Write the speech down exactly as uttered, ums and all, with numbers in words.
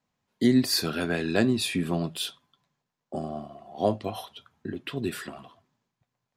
Il se révèle l'année suivante en remporte le Tour des Flandres.